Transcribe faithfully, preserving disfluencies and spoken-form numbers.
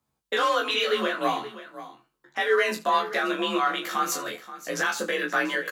It all immediately went wrong. Heavy rains bogged down the Ming army constantly, exacerbated by near